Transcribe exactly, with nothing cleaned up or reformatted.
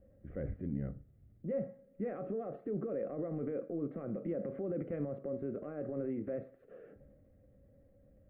Fresh, didn't you? Yeah, yeah, I thought I've still got it. I run with it all the time. But yeah, before they became our sponsors, I had one of these vests.